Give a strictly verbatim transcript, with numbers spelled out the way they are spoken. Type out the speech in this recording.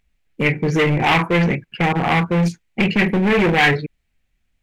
in presenting offers and counter offers, and can familiarize you